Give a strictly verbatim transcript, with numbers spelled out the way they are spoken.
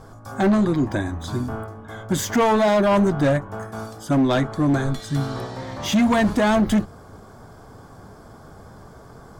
and a little dancing, a stroll out on the deck, some light romancing. She went down to